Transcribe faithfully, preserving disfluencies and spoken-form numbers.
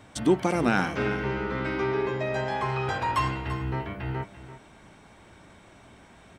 do Paraná.